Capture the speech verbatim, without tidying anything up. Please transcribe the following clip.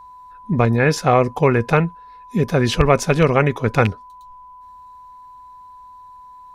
baina ez alkoholetan eta disolbatzaile organikoetan.